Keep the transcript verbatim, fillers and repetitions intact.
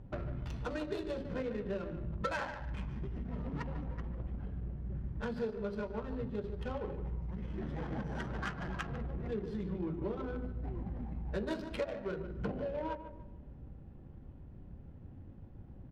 I mean, they just painted them black. I said to myself, why didn't they just tell it? I didn't see who it was. And this cat went,